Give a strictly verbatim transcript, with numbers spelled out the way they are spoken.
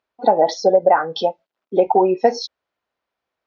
attraverso le branchie, le cui fessure